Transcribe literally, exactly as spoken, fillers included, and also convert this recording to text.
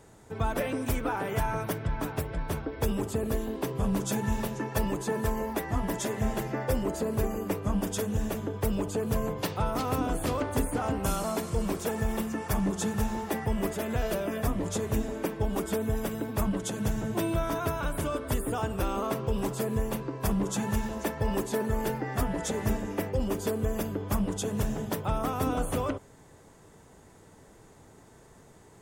Babengi baya umuchele bamuchele umuchele bamuchele umuchele bamuchele umuchele ah soti sana umuchele bamuchele umuchele bamuchele umuchele bamuchele ah soti sana umuchele bamuchele umuchele bamuchele umuchele bamuchele ah soti